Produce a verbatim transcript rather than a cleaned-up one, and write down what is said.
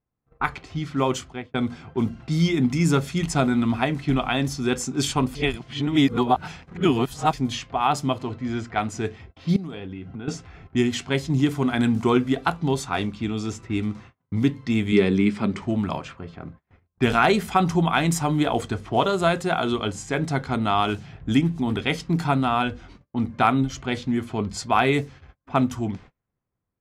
Aktivlautsprechern und die in dieser Vielzahl in einem Heimkino einzusetzen, ist schon Spaß macht auch dieses ganze Kinoerlebnis. Wir sprechen hier von einem Dolby Atmos Heimkinosystem mit D W L E Phantom-Lautsprechern. Drei Phantom eins haben wir auf der Vorderseite, also als Center-Kanal, linken und rechten Kanal, und dann sprechen wir von zwei Phantom